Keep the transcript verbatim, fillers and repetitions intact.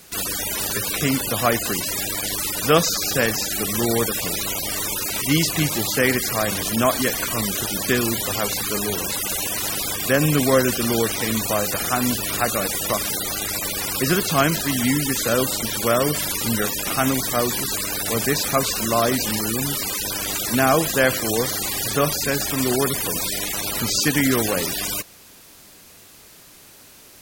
the king, the high priest, "Thus says the Lord of hosts, these people say the time has not yet come to rebuild the house of the Lord." Then the word of the Lord came by the hand of Haggai the prophet. "Is it a time for you yourselves to dwell in your panelled houses, while this house lies in ruins? Now, therefore, thus says the Lord of hosts, consider your ways.